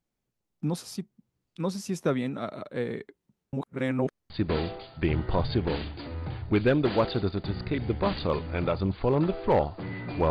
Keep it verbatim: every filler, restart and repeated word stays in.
no sé si, no sé si está bien, uh, eh, Possible, the impossible. With them the water doesn't escape the bottle and doesn't fall on the floor. Well,